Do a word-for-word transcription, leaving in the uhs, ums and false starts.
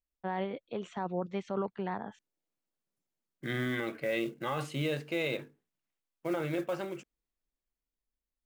dar el, el sabor de solo claras. Mm, ok. No, sí, es que, bueno, a mí me pasa mucho